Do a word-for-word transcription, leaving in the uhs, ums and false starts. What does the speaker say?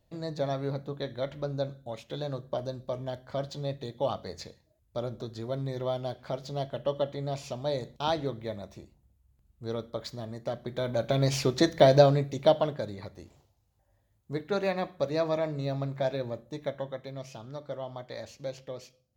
ને જણાવ્યું હતું કે ગઠબંધન ઓસ્ટ્રેલિયન ઉત્પાદન પરના ખર્ચને ટેકો આપે છે, પરંતુ જીવન નિર્વાહના ખર્ચના કટોકટીના સમયે આ યોગ્ય નથી. વિરોધ પક્ષના નેતા પીટર ડટને સૂચિત કાયદાઓની ટીકા પણ કરી હતી. વિક્ટોરિયાના પર્યાવરણ નિયમનકારે વધતી કટોકટીનો સામનો કરવા માટે એસ્બેસ્ટોસ